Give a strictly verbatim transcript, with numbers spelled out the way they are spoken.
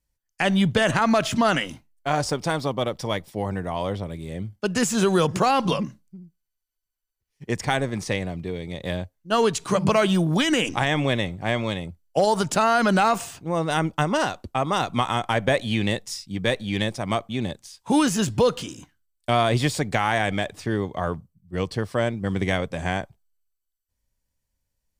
And you bet how much money? Uh, sometimes I'll bet up to like four hundred dollars on a game. But this is a real problem. It's kind of insane I'm doing it, yeah. No, it's cr- but are you winning? I am winning. I am winning. All the time, enough? Well, I'm I'm up. I'm up. My, I, I bet units. You bet units. I'm up units. Who is this bookie? Uh, he's just a guy I met through our realtor friend. Remember the guy with the hat?